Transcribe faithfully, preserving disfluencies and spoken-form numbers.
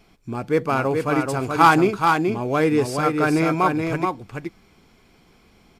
mapepa arofalitsa nkhani mawaire sakanema kuphati